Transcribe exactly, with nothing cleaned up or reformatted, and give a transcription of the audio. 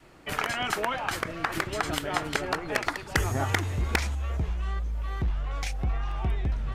Boy.